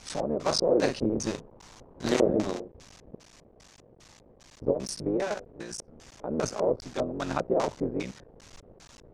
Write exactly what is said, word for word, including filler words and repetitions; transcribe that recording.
Vorne, was soll der Käse? Leonel. Sonst wäre es anders ausgegangen. Man hat ja auch gesehen,